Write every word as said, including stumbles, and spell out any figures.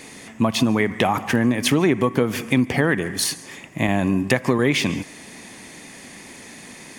much in the way of doctrine. It's really a book of imperatives and declarations.